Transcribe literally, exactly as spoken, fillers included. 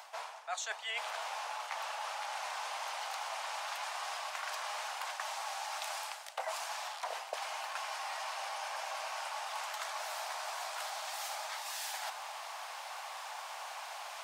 Marche à pied.